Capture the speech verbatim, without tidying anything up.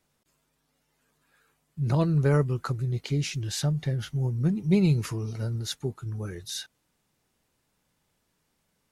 Non-verbal communication is sometimes more meaningful than the spoken words.